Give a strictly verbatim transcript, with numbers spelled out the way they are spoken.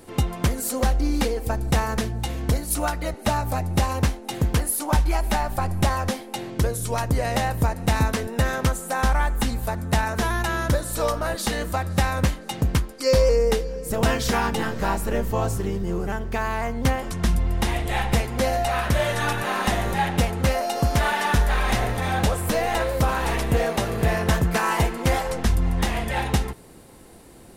Mensuadi fatame, mensuadi fatame, mensuadi fatame, mensuadi fatame, nama sarati fatame, menso manche fatame. Yeah, se wan sham yan kasre fosri mi uranka enye, enye, enye, enye, enye, ose fa enye, enye.